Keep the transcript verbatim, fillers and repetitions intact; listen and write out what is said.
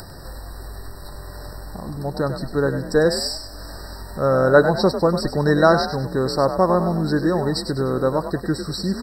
Monter un petit peu la vitesse. Euh, la grande chose, le problème, c'est qu'on est lâche, donc euh, ça va pas vraiment nous aider, on risque d'avoir quelques soucis.